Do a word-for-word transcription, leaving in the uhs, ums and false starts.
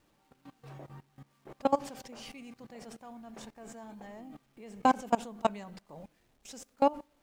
To, co w tej chwili tutaj zostało nam przekazane, jest bardzo ważną pamiątką. Wszystko